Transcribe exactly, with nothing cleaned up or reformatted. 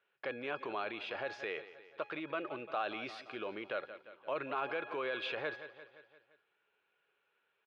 کنیا کماری شہر سے تقریباً انتالیس کلومیٹر اور ناگر کوئل شہر